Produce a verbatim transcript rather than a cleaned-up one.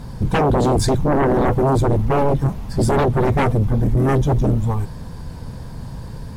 Intanto i gensicuri della penisola iberica si sarebbero recati in pellegrinaggio a Gerusalemme.